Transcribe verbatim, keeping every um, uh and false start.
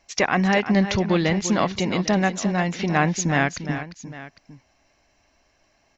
der anhaltenden Turbulenzen auf den internationalen Finanzmärkten.